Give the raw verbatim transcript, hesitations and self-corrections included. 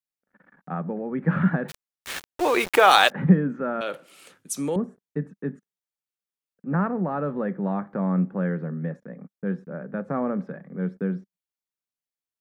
Uh, but what we got, what we got is uh, it's most it's it's not a lot of like locked on players are missing. There's uh, that's not what I'm saying. There's there's